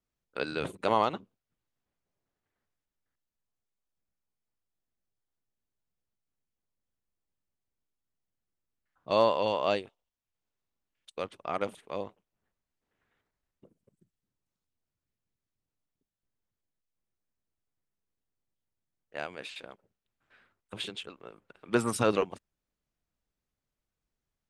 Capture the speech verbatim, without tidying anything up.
اللي في الجامعة معانا. اه اه ايوه. افتكرت اعرف اه. يا عم ماشي يا عم. مش ان شاء الله بزنس هيضرب.